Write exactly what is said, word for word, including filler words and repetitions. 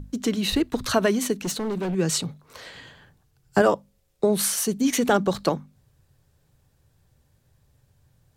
quitté l'I F E pour travailler cette question de l'évaluation. Alors, on s'est dit que c'était important.